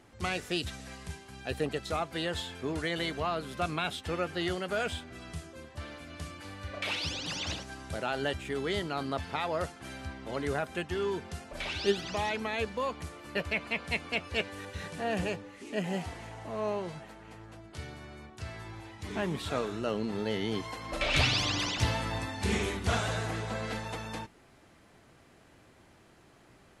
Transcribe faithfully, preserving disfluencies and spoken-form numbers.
My feet. I think it's obvious who really was the master of the universe. But I'll let you in on the power. All you have to do is buy my book. Oh, I'm so lonely.